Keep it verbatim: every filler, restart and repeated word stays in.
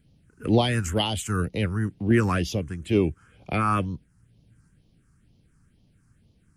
Lions roster and re- realize something too. Um,